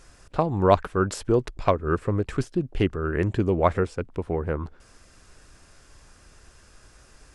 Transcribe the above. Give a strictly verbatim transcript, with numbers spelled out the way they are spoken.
Tom Rockford spilt powder from a twisted paper into the water set before him.